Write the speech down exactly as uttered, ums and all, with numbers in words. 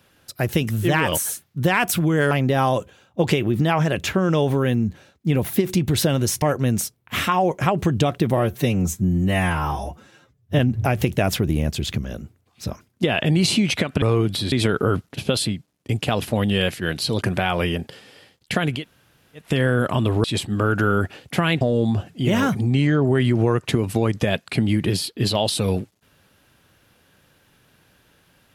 I think that's that's where I find out, okay, we've now had a turnover in, you know, fifty percent of the departments. How how productive are things now? And I think that's where the answers come in. So, yeah. And these huge company roads, these are, or especially in California, if you're in Silicon Valley and trying to get, get there on the road, just murder, trying home, you yeah. know, near where you work to avoid that commute is, is also